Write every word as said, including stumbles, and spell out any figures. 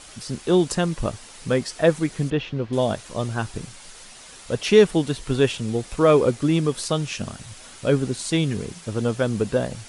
It's an ill temper makes every condition of life unhappy. A cheerful disposition will throw a gleam of sunshine over the scenery of a November day.